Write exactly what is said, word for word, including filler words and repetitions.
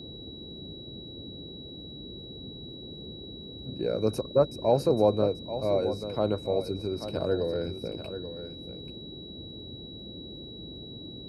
Yeah, that's that's also that's one that that's also uh, one is that kind of uh, falls into this category, I think. Category, I think.